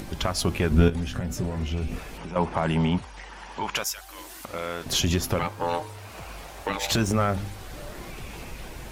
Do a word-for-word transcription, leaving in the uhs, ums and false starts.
czasu, kiedy mieszkańcy Łomży zaufali mi. Wówczas jako trzydziestoletni mężczyzna